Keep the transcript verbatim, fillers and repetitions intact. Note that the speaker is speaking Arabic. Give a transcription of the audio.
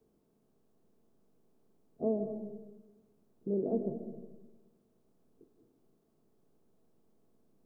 اه للأسف.